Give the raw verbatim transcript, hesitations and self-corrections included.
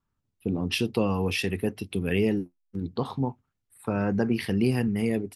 في الأنشطة والشركات التجارية الضخمة. فده بيخليها إن هي